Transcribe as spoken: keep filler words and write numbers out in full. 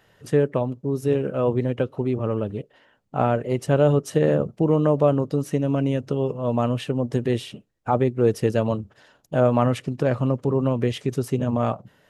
হচ্ছে টম ক্রুজের আহ, অভিনয়টা খুবই ভালো লাগে। আর এছাড়া হচ্ছে পুরনো বা নতুন সিনেমা নিয়ে তো আহ, মানুষের মধ্যে বেশ আবেগ রয়েছে। যেমন আহ, মানুষ কিন্তু এখনো পুরনো বেশ কিছু সিনেমা